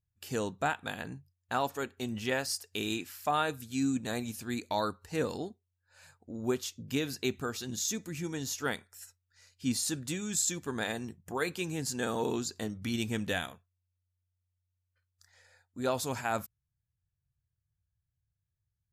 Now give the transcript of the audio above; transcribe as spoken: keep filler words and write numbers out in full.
kill Batman, Alfred ingests a five U ninety-three R pill, which gives a person superhuman strength. He subdues Superman, breaking his nose and beating him down. We also have